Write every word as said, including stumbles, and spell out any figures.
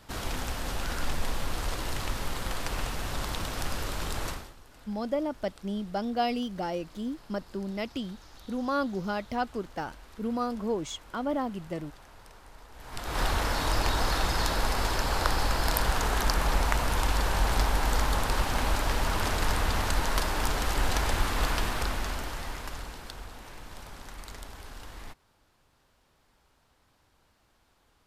ಮೊದಲ ಪತ್ನಿ ಬಂಗಾಳಿ ಗಾಯಕಿ ಮತ್ತು ನಟಿ ರುಮಾ ಗುಹಾ ಠಾಕುರ್ತಾ (ರುಮಾ ಘೋಷ್) ಅವರಾಗಿದ್ದರು.